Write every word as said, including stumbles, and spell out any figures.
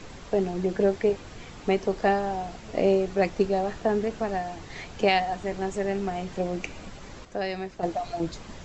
Bueno, yo creo que me toca eh, practicar bastante para que hacer nacer el maestro, porque todavía me falta mucho.